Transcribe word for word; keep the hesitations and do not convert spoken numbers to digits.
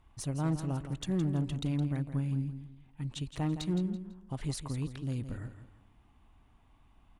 Sir Launcelot returned unto Dame Bragwaine, and she thanked him of his great labour.